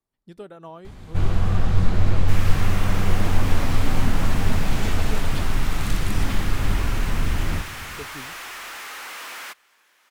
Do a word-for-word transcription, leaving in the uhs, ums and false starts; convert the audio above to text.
Như tôi đã nói...